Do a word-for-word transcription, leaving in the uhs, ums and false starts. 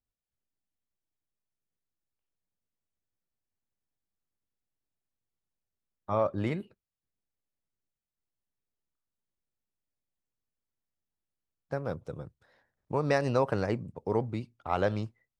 اه، ليل. تمام تمام. المهم يعني ان هو كان لعيب اوروبي عالمي.